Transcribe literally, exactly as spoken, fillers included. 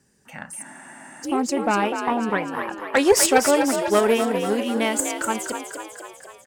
Sponsored by Ombre Lab. Are you struggling with bloating, moodiness, constipation?